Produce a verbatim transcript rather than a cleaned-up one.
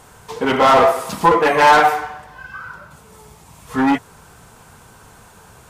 and about a foot and a half for each.